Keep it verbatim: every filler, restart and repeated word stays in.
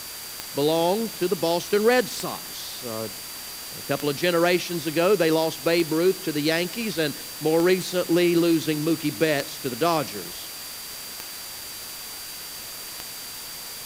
belonged to the Boston Red Sox. Uh, a couple of generations ago, they lost Babe Ruth to the Yankees, and more recently, losing Mookie Betts to the Dodgers.